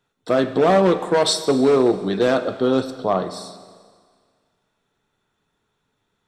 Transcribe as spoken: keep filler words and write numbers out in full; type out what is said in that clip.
They blow across the world without a birthplace.